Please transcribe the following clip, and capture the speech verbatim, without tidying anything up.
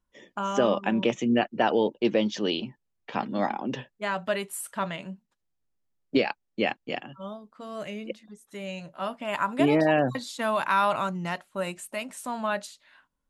Um, so I'm guessing that that will eventually come around. Yeah, but it's coming. Yeah, yeah, yeah. Oh, cool. Interesting. Okay, I'm gonna check Yeah. that show out on Netflix. Thanks so much